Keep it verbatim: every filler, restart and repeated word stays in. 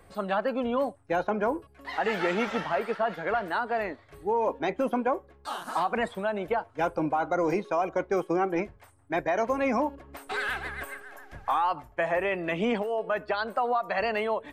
समझाते क्यों नहीं हो? क्या समझाऊं? अरे यही कि भाई के साथ झगड़ा ना करें। वो मैं क्यों समझाऊं? आपने सुना नहीं क्या? यार तुम बार बार वही सवाल करते हो, सुना नहीं? मैं बहरा तो नहीं हूँ। आप बहरे नहीं हो, मैं जानता हूँ आप बहरे नहीं हो,